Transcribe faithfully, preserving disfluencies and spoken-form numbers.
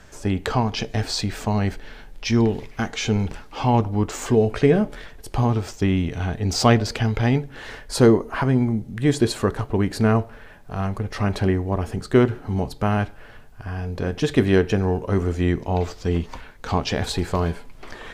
The Karcher F C five dual action hardwood floor cleaner. It's part of the uh, Insiders campaign. So having used this for a couple of weeks now, uh, I'm going to try and tell you what I think's good and what's bad, and uh, just give you a general overview of the Karcher F C five.